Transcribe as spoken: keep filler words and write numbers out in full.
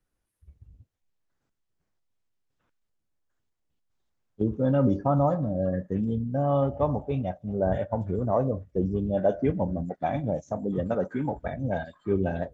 Chị nó bị khó nói mà tự nhiên nó có một cái ngặt là em không hiểu nổi luôn, tự nhiên đã chiếu một một bản rồi xong bây giờ nó lại chiếu một bản là kêu là